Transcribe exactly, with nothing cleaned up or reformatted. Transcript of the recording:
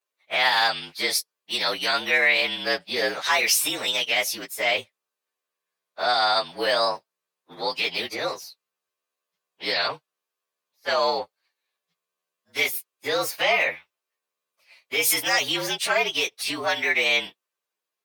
Um, just, you know, younger and the you know, higher ceiling, I guess you would say, um, will, will get new deals, you know? So, this deal's fair. This is not, he wasn't trying to get two hundred